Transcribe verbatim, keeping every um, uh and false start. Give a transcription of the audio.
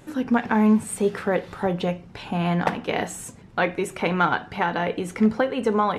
It's like my own secret project pan, I guess. Like this Kmart powder is completely demolished.